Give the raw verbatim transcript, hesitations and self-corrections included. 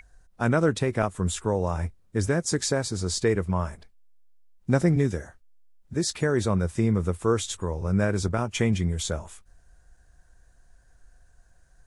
Another takeout from Scroll-I is that success is a state of mind. Nothing new there. This carries on the theme of the first scroll, and that is about changing yourself.